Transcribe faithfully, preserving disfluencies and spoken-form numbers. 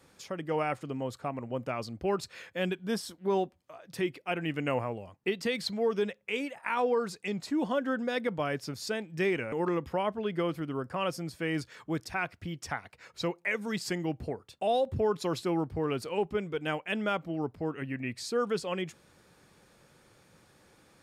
Try to go after the most common one thousand ports, and this will take, I don't even know how long. It takes more than eight hours and two hundred megabytes of sent data in order to properly go through the reconnaissance phase with T A C P T A C, so every single port. All ports are still reported as open, but now Nmap will report a unique service on each